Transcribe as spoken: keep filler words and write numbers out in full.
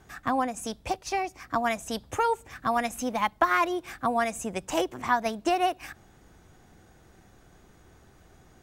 I want to see pictures. I want to see proof. I want to see that body. I want to see the tape of how they did it.